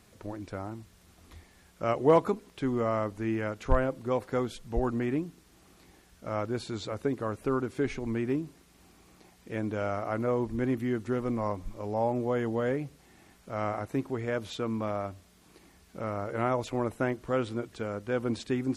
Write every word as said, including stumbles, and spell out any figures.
point in time. Uh, welcome to uh, the uh, Triumph Gulf Coast Board meeting. Uh, this is, I think, our third official meeting, and uh, I know many of you have driven a, a long way away. Uh, I think we have some, uh, uh, and I also want to thank President uh, Devin Stevens